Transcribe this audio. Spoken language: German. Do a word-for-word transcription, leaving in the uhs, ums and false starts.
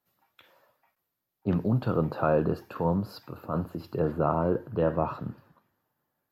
Im unteren Teil des Turms befand sich der Saal der Wachen.